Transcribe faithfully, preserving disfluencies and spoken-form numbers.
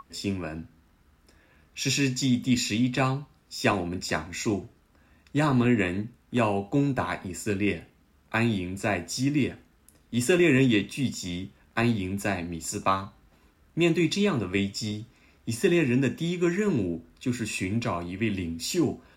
新闻。士师记第十一章向我们讲述亚捫人要攻打以色列，安营在基列，以色列人也聚集安营在米斯巴。面对这样的危机，以色列人的第一个任务就是寻找一位领袖